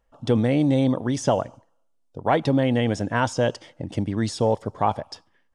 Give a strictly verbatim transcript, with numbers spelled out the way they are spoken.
Domain name reselling. The right domain name is an asset and can be resold for profit.